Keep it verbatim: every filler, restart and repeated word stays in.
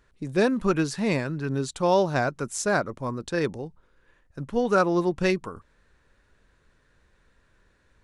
He then put his hand in his tall hat that sat upon the table and pulled out a little paper.